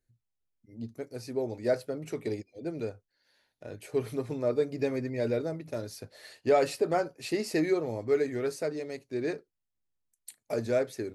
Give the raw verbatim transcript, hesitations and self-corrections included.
Gitmek nasip olmadı. Gerçi ben birçok yere gitmedim de. Yani Çorum'da bunlardan gidemediğim yerlerden bir tanesi. Ya işte ben şeyi seviyorum ama böyle yöresel yemekleri acayip seviyorum.